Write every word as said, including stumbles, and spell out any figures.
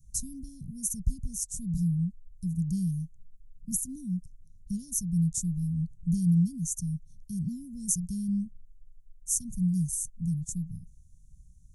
Turnbull was the people's tribune of the day. Mister Monk had also been a tribune, then a minister, and now was again something less than a tribune.